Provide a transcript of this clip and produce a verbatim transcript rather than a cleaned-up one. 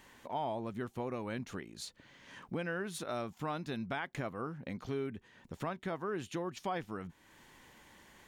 all of your photo entries. Winners of front and back cover include the front cover is George Pfeiffer of